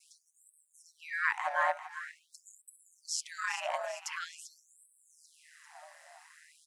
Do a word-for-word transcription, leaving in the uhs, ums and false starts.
here, and I'm story, and he tells